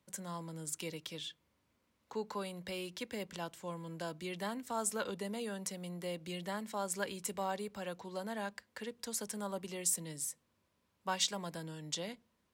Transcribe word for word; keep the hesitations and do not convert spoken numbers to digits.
satın almanız gerekir. KuCoin P iki P platformunda birden fazla ödeme yönteminde birden fazla itibari para kullanarak kripto satın alabilirsiniz. Başlamadan önce